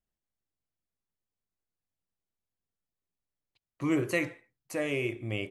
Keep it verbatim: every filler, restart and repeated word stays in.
不是在在美